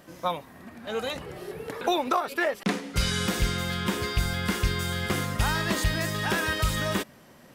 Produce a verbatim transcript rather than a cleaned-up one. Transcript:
Vamos. Un, dos, tres.